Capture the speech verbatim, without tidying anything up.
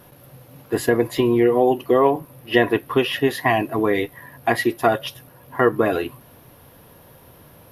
The seventeen-year-old girl gently pushed his hand away as he touched her belly.